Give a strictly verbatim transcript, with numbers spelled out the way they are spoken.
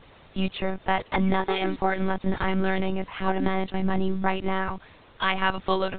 future. But another important lesson I'm learning is how to manage my money right now. I have a full load of